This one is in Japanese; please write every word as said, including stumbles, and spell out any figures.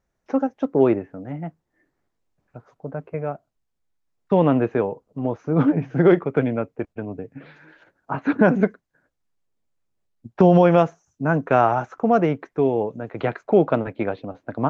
人がちょっと多いですよね。そこだけが、そうなんですよ。もうすごい、すごいことになってるので。あそこ、あそこ、と思います。なんか、あそこまで行くと、なんか逆効果な気がします。なんか